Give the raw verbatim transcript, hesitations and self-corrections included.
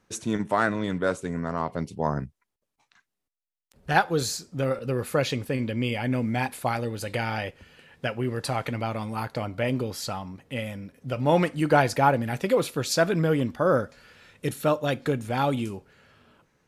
this team finally investing in that offensive line. That was the the refreshing thing to me. I know Matt Filer was a guy that we were talking about on Locked On Bengals some, and the moment you guys got him, and I think it was for seven million dollars per, it felt like good value.